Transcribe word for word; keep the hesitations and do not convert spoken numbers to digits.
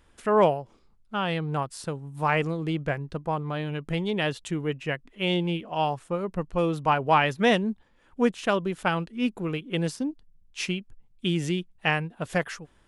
After all, I am not so violently bent upon my own opinion as to reject any offer proposed by wise men, which shall be found equally innocent, cheap, easy, and effectual.